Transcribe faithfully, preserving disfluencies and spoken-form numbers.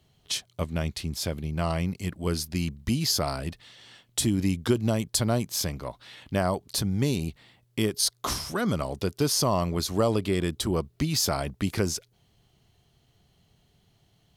of nineteen seventy-nine. It was the B-side to the Goodnight Tonight single. Now, to me, it's criminal that this song was relegated to a B-side because